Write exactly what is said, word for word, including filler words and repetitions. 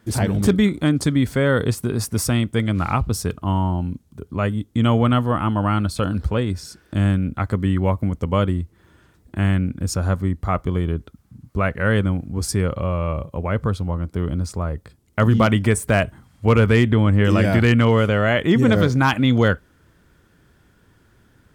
To be and to be fair, it's the it's the same thing in the opposite. Um, like you know, whenever I'm around a certain place, and I could be walking with the buddy, and it's a heavily populated black area, then we'll see a a, a white person walking through, and it's like everybody yeah. gets that. What are they doing here? Like, yeah. do they know where they're at? Even yeah. if it's not anywhere.